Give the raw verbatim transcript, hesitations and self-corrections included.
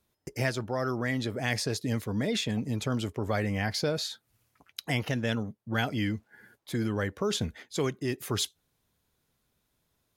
has a broader range of access to information in terms of providing access and can then route you to the right person. So it, it for